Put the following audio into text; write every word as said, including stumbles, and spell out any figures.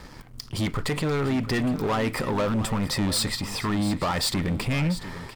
He particularly didn't like eleven twenty-two sixty-three by Stephen King,